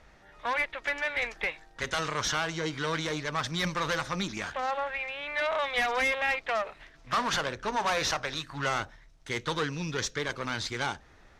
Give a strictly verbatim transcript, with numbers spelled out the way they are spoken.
Hoy estupendamente. ¿Qué tal Rosario y Gloria y demás miembros de la familia? Todo divino, mi abuela y todo. Vamos a ver, ¿cómo va esa película que todo el mundo espera con ansiedad?